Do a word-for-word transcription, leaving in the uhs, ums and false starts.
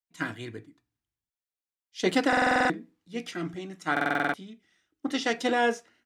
تغییر بدید. شرکت یک کمپین تبلیغاتی متشکل از